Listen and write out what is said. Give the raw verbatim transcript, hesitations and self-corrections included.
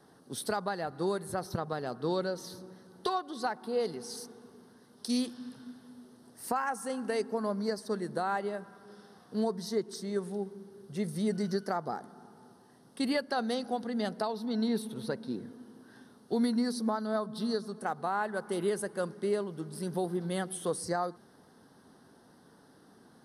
os trabalhadores, as trabalhadoras, todos aqueles que fazem da economia solidária um objetivo de vida e de trabalho. Queria também cumprimentar os ministros aqui, o ministro Manoel Dias do Trabalho, a Tereza Campelo do Desenvolvimento Social